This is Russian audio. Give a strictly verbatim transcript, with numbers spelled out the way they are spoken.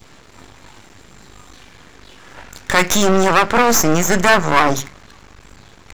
Какие мне вопросы не задавай.